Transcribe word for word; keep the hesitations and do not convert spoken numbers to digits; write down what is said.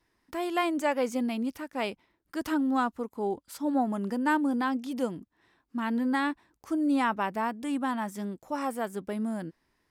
नाथाय लाइन जागायजेन्नायनि थाखाय गोथां मुवाफोरखौ समाव मोनगोन ना मोना गिदों, मानोना खुननि आबादा दै बानाजों खहा जाजोब्बायमोन।